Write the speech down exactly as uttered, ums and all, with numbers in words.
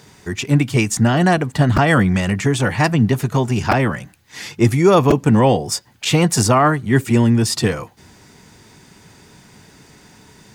Research indicates nine out of ten hiring managers are having difficulty hiring. If you have open roles, chances are you're feeling this too.